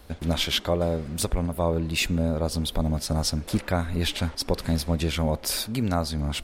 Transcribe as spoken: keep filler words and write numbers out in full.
W naszej szkole zaplanowaliśmy razem z panem mecenasem kilka jeszcze spotkań z młodzieżą od gimnazjum aż